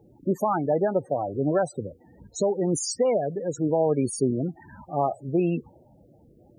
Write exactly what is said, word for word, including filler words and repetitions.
defined, identified, and the rest of it. So instead, as we've already seen, uh, the